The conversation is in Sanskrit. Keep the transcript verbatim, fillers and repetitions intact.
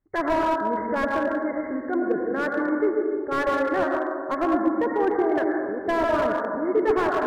अतः निःश्वासस्य शीतं गृह्णाति इति कारणेन अहं वित्तकोशेन एतावान् पीडितः